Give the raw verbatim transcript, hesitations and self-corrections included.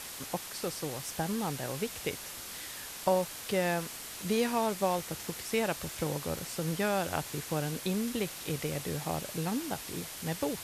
också så spännande och viktigt. Och eh, vi har valt att fokusera på frågor som gör att vi får en inblick i det du har landat i med boken.